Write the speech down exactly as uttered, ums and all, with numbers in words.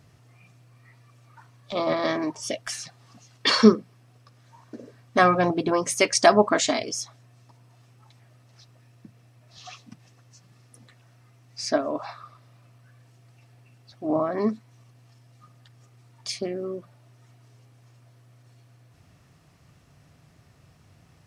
and six. Now we're going to be doing six double crochets. So it's one, two,